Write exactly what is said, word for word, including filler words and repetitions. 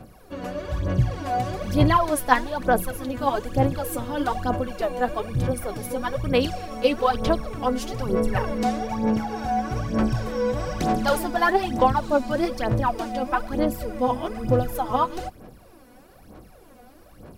जिला और स्थानीय प्रशासनिक अधिकारी लंकापोड़ी यात्रा कमिटर सदस्य मानक नहीं बैठक अनुष्ठित होता। दशपल्लार यह गणपर्व यात्रा मंच पाखरे शुभ अनुकूल सह